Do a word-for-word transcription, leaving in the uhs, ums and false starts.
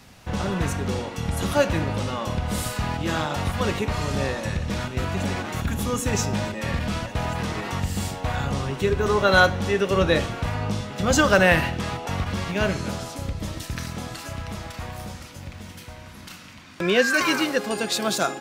あるんですけど、栄えてるのかな。いやー、ここまで結構ね、あのやってきたけど、不屈の精神でね、やってきたので、あのいけるかどうかなっていうところで、いきましょうかね。気があるんかな。宮地岳神社到着しました。